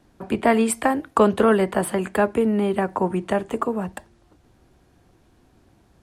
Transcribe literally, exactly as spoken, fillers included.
Kapitalistan, kontrol eta sailkapenerako bitarteko bat.